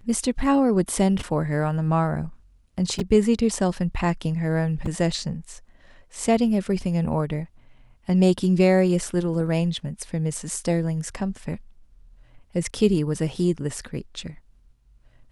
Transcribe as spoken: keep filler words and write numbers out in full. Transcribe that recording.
Mister Power would send for her on the morrow, and she busied herself in packing her own possessions, setting everything in order, and making various little arrangements for Missus Sterling's comfort, as Kitty was a heedless creature.